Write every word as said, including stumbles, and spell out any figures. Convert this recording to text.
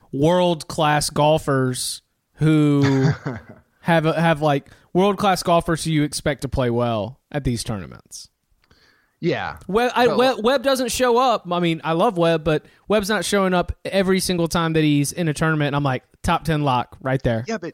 world-class golfers who have have like world-class golfers who you expect to play well at these tournaments. Yeah. Webb, I, Webb, Webb doesn't show up. I mean, I love Webb, but Webb's not showing up every single time that he's in a tournament. And I'm like, top ten lock right there. Yeah, but